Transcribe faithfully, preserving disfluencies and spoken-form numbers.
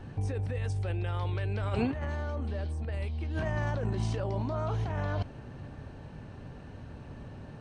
to this phenomenon. Now let's make it loud and show them all how.